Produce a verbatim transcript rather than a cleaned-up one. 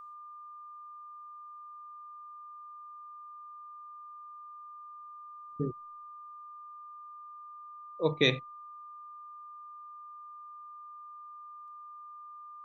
Okay.